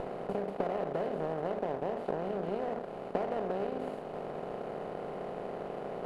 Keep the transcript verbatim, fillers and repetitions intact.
Você esperar dez anos, vai pra ver, um dia, cada mês